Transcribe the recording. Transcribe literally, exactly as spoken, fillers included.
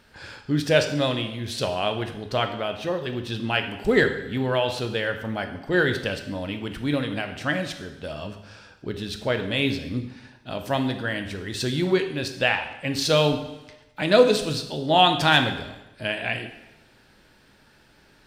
whose testimony you saw, which we'll talk about shortly, which is Mike McQueary. You were also there for Mike McQueary's testimony, which we don't even have a transcript of, which is quite amazing, uh, from the grand jury. So you witnessed that. And so I know this was a long time ago. I, I